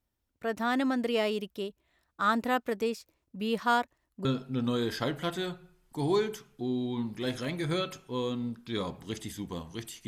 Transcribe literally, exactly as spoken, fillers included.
പ്രധാനമന്ത്രിയായിരിക്കെ Andhra Pradesh, Bihar, eine neue Schallplatte geholt und gleich reingehört und ja, richtig super, richtig